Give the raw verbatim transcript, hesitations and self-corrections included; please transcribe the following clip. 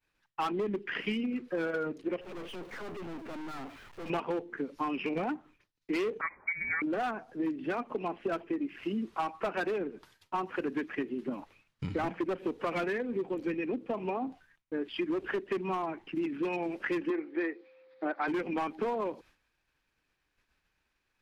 a même pris euh, de la Fondation Crans-de-Montana au Maroc en juin. Et là, les gens commençaient à faire ici un parallèle entre les deux présidents. Mmh. Et en faisant ce parallèle, ils revenaient notamment euh, sur le traitement qu'ils ont réservé euh, à leur mentor,